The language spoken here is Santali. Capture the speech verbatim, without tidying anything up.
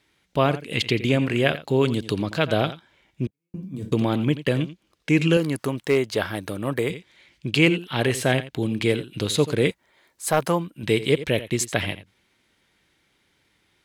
ᱯᱟᱨᱠ ᱥᱴᱮᱰᱤᱭᱟᱢ ᱨᱮᱭᱟᱜ ᱠᱚ ᱧᱩᱛᱩᱢ ᱟᱠᱟᱫᱟ ᱧᱩᱛᱩᱢᱟᱱ ᱢᱤᱫᱴᱟᱝ ᱛᱤᱨᱞᱟᱹ ᱧᱩᱛᱩᱢ ᱛᱮ, ᱡᱟᱦᱟᱸᱭ ᱫᱚ ᱱᱚᱰᱮ ᱜᱮᱞ ᱟᱨᱮᱥᱟᱭ ᱯᱩᱱ ᱜᱮᱞ ᱫᱚᱥᱚᱠ ᱨᱮ ᱥᱟᱫᱚᱢ ᱫᱮᱡ ᱮ ᱯᱨᱮᱠᱴᱤᱥ ᱛᱟᱦᱮᱸᱫ ᱾